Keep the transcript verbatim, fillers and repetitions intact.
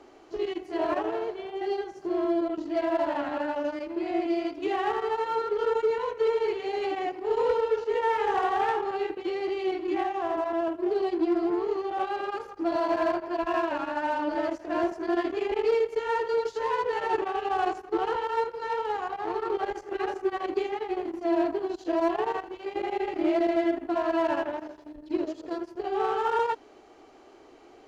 Життя не скужляй, перед яблонью ты кужлявый, перед яблонью расплакалась, красное дитя душа да расплакалась, красное дитя душа перед батюшком.